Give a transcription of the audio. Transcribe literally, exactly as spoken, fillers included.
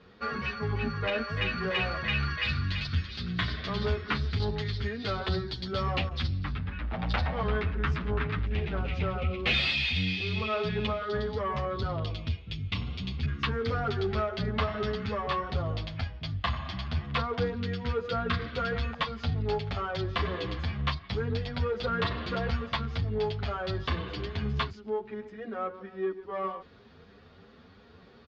Paper.